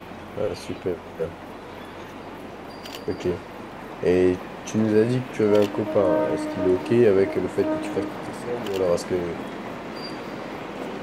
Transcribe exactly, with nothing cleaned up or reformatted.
Ah, super. Ok. Et tu nous as dit que tu avais un copain. Est-ce qu'il est ok avec le fait que tu fasses tout ça ou alors est-ce que